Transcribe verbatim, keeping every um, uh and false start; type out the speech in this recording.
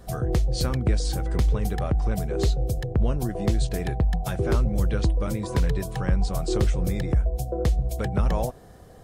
Some guests have complained about cleanliness. One review stated, "I found more dust bunnies than I did friends on social media." But not all.